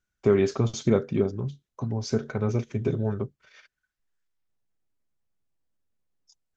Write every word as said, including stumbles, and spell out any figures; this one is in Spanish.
teorías conspirativas, ¿no? Como cercanas al fin del mundo.